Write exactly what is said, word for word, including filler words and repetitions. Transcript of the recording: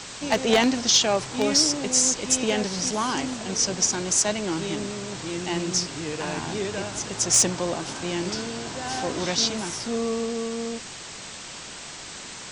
At the end of the show, of course, it's it's the end of his life, and so the sun is setting on him, and uh, it's, it's a symbol of the end for Urashima.